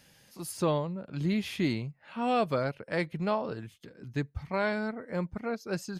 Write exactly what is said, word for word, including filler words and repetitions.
His son Li Shi, however, acknowledged the prior emperor's